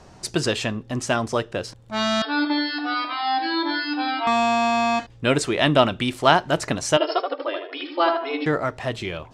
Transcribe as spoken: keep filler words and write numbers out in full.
position and sounds like this. Notice we end on a B flat. That's going to set us up to play a B flat major arpeggio.